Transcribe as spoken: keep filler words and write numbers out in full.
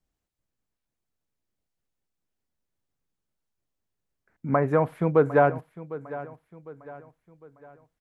Mas é um filme baseado.